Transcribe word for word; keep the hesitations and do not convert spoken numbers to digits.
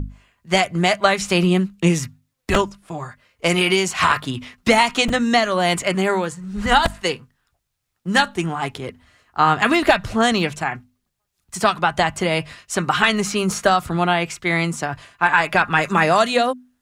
that MetLife Stadium is built for, and it is hockey. Back in the Meadowlands, and there was nothing, nothing like it. Um, and we've got plenty of time to talk about that today. Some behind-the-scenes stuff from what I experienced. Uh, I, I got my, my audio